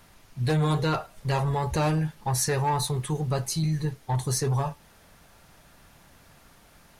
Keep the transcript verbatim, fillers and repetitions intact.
demanda d'Harmental en serrant à son tour Bathilde entre ses bras.